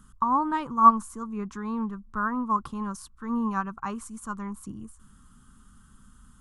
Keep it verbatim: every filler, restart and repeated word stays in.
All night long Sylvia dreamed of burning volcanoes springing out of icy southern seas.